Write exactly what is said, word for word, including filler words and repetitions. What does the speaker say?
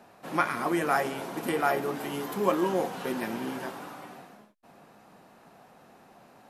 มหาวิทยาลัยวิทยาลัยดนตรีทั่วโลกเป็นอย่างนี้ครับ